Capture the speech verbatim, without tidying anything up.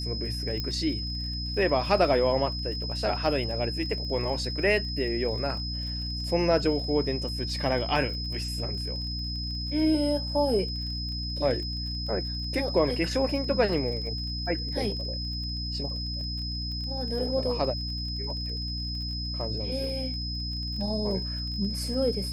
その物質がいくし、例えば肌が弱まったりとかしたら肌に流れ着いてここを直してくれっていうような、そんな情報を伝達する力がある物質なんですよ。えー、はい。はい。結構あの化粧品とかにも入ってたりとかね、しますね。ああ、なるほど。肌に弱ってる感じなんですよ。えー、ああ、面白いです